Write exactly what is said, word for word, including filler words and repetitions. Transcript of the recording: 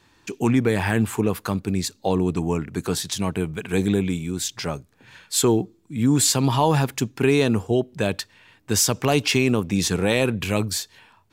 only by a handful of companies all over the world because it's not a regularly used drug. So you somehow have to pray and hope that the supply chain of these rare drugs